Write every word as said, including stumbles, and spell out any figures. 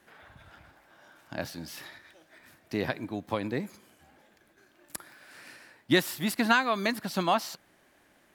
Jeg synes, det er en god pointe, ikke? Yes, vi skal snakke om mennesker som os.